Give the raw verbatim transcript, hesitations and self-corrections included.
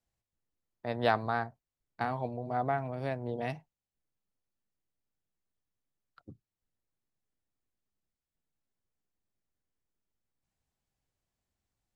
แม่นยำมากเอาของมึงมาบ้างเพื่อนมีไหม